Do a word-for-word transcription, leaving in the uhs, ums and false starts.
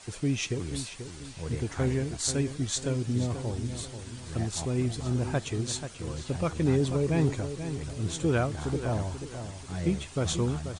The three ships, with the treasure safely stowed in their holds, and the slaves under hatches, the buccaneers weighed anchor and stood out to the power. Each vessel